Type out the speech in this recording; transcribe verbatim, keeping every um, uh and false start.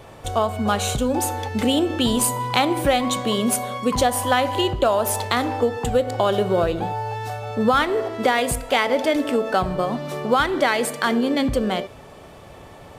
of mushrooms, green peas and French beans which are slightly tossed and cooked with olive oil. one diced carrot and cucumber, one diced onion and tomato,